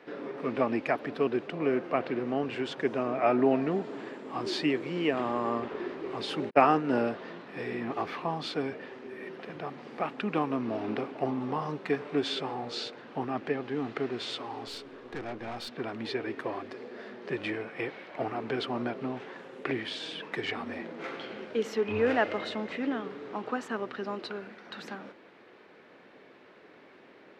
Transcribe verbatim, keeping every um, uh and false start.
dans les capitales de tout le partie du monde, jusque dans, à l'ONU, en Syrie, en, en Soudan, euh, et en France, euh, dans, partout dans le monde, on manque le sens, on a perdu un peu le sens de la grâce, de la miséricorde de Dieu. Et on a besoin maintenant plus que jamais. Et ce lieu, la portion cul, en quoi ça représente tout ça ?